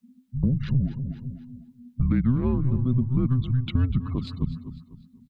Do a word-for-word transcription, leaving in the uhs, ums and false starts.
Bonjour. Later on, the men of letters returned to custom.